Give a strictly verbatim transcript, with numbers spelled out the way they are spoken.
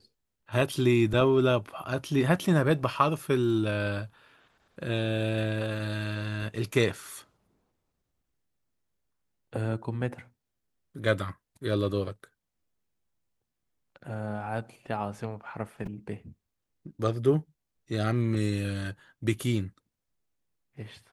هات لي دولة بح... هات لي هات لي نبات بحرف ال آه... الكاف. آه كمثرى. جدع. يلا دورك. آه هات لي عاصمة بحرف الب. برضو. يا عمي، آه، بكين. قشطة.